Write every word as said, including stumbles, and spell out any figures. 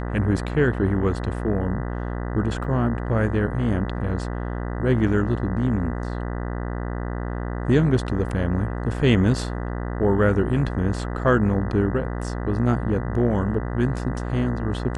and whose character he was to form, were described by their aunt as regular little demons. The youngest of the family, the famous, or rather infamous, Cardinal de Retz, was not yet born, but Vincent's hands were sufficient